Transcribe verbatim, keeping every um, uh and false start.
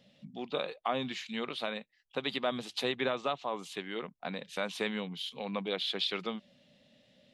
Burada aynı düşünüyoruz. Hani tabii ki ben mesela çayı biraz daha fazla seviyorum. Hani sen sevmiyormuşsun. Onunla biraz şaşırdım.